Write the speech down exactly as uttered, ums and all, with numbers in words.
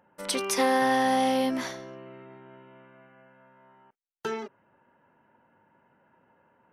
After time,